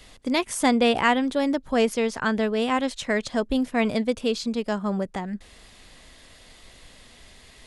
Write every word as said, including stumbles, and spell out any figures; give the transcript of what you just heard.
The next Sunday, Adam joined the Poyzers on their way out of church, hoping for an invitation to go home with them.